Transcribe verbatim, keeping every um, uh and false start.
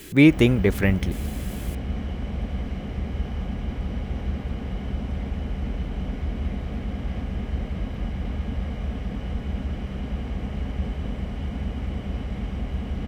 We think differently.